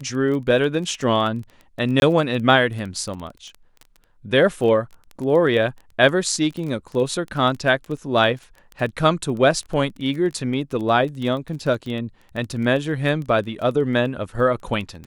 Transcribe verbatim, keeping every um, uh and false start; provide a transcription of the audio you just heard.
Drew better than Strawn, and no one admired him so much. Therefore, Gloria, ever seeking a closer contact with life, had come to West Point eager to meet the lithe young Kentuckian and to measure him by the other men of her acquaintance.